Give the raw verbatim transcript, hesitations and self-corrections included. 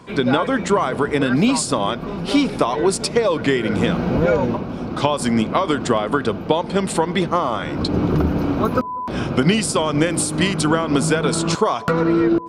Another driver in a Nissan he thought was tailgating him, causing the other driver to bump him from behind. What the? The Nissan then speeds around Mazzetta's truck